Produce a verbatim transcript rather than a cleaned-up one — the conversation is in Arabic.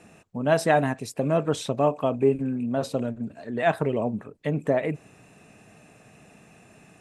وناس يعني هتستمر الصداقة بين مثلا لآخر العمر. انت انت